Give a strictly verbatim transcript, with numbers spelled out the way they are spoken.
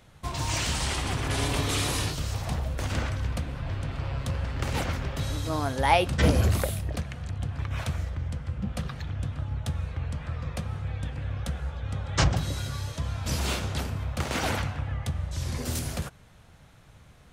You're gonna like this.